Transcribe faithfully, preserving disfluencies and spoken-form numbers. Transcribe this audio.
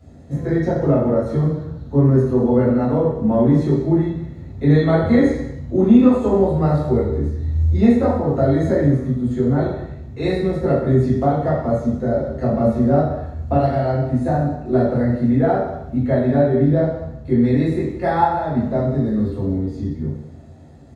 Estrecha colaboración con nuestro gobernador Mauricio Curi. En el Marqués, unidos somos más fuertes, y esta fortaleza institucional es nuestra principal capacita, capacidad para garantizar la tranquilidad y calidad de vida que merece cada habitante de nuestro municipio.